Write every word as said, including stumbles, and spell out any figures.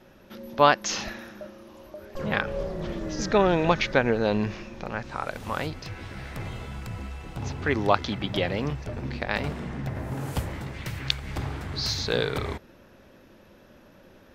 But yeah, this is going much better than than I thought it might. It's a pretty lucky beginning. Okay. So